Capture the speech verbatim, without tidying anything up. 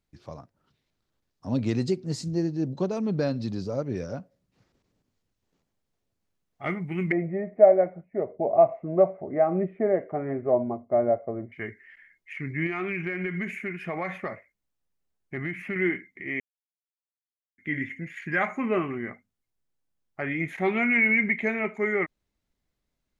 falan. Ama gelecek nesilleri de bu kadar mı benciliz abi ya? Abi bunun bencillikle alakası yok. Bu aslında fo- yanlış yere kanalize olmakla alakalı bir şey. Şimdi dünyanın üzerinde bir sürü savaş var. Ve bir sürü e, gelişmiş silah kullanılıyor. Hani insanların ölümünü bir kenara koyuyorum.